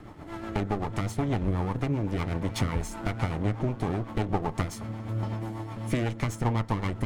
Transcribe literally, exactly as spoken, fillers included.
El Bogotazo y el nuevo orden mundial de Chávez, academia punto u, el Bogotazo. Fidel Castro mató a Gaitán.